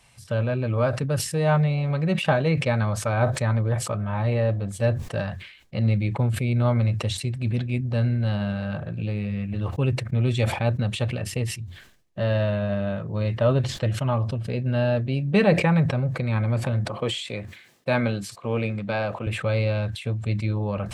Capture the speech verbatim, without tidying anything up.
استغلال الوقت، بس يعني ما اكدبش عليك، يعني هو ساعات يعني بيحصل معايا بالذات آه، ان بيكون في نوع من التشتيت كبير جدا آه، ل- لدخول التكنولوجيا في حياتنا بشكل اساسي. آه، وتواجد التليفون على طول في ايدنا بيجبرك، يعني انت ممكن يعني مثلا تخش تعمل سكرولينج بقى كل شوية، تشوف فيديو ورا